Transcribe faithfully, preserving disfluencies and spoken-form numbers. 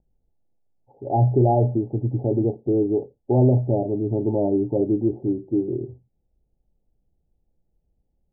anche l'Aisi con tutti i soldi che ha speso, o all'esterno, non mi ricordo mai quale dei due sì, che